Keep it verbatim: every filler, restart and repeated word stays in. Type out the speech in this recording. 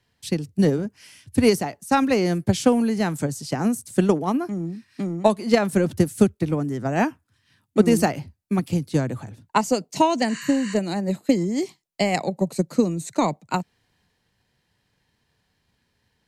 skilt nu. För det är så här, Samla är en personlig jämförelsetjänst för lån. Mm, mm. Och jämför upp till fyrtio långivare. Och mm. det är så här, man kan inte göra det själv. Alltså ta den tiden och energi eh, och också kunskap att